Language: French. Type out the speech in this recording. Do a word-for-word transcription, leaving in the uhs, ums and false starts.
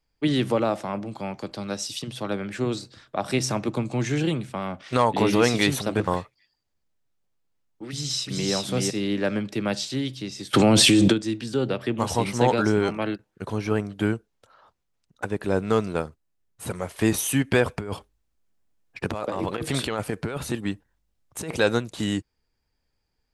Oui, voilà, enfin bon, quand, quand on a six films sur la même chose, bah, après c'est un peu comme Conjuring, enfin Non, les, les six Conjuring, ils films sont sont à peu bien, près. hein. Oui, mais en Oui, soi mais c'est la même thématique et c'est souvent juste d'autres épisodes. Après bon, Moi, c'est une franchement, saga, c'est le, normal. le Conjuring deux, avec la nonne, là, ça m'a fait super peur. Je te parle, Bah un vrai film qui écoute, m'a fait peur, c'est lui. Tu sais, avec la nonne qui,